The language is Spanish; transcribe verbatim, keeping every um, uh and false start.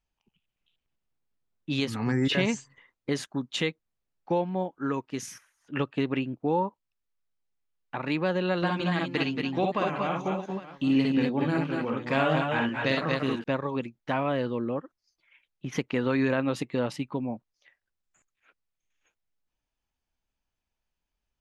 Y No me escuché, digas. escuché cómo lo que, s- lo que brincó arriba de la lámina brincó para abajo y le pegó una revolcada al perro, que el perro gritaba de dolor y se quedó llorando, se quedó así como,